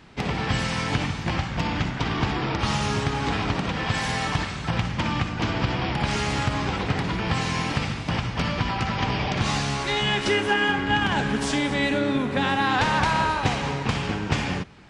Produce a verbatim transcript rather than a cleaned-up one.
刻んだ唇から